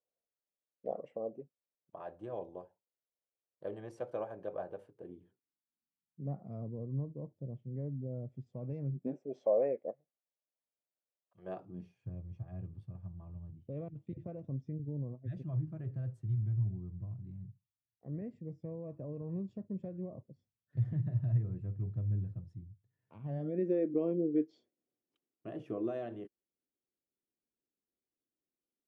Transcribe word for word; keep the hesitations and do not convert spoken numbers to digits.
لأ مش معدّيها. معدّيها والله، يا ابني ميسي أكتر واحد جاب أهداف في التاريخ. لأ بقى رونالدو أكتر عشان جايب في السعودية ما ميسي في السعودية كمان. لأ مش مش عارف بصراحة المعلومة دي. تقريبًا في فرق خمسين جون والّا حاجة ماشي، ما كده. هو في فرق ثلاث سنين بينهم وبين بعض يعني. ماشي بس هو ت هو رونالدو شكله مش عايز يوقّف أصلًا. أيوه شكله مكمّل لخمسين. هيعمل إيه زي إبراهيموفيتش. ماشي والله يعني